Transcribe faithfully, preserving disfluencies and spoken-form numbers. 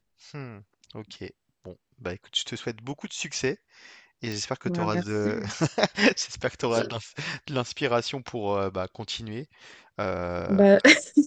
Hmm, ok. Bon, bah écoute, je te souhaite beaucoup de succès et j'espère que tu Ouais, auras de... merci. j'espère que tu auras de l'ins- de l'inspiration pour euh, bah, continuer. Euh, Bah,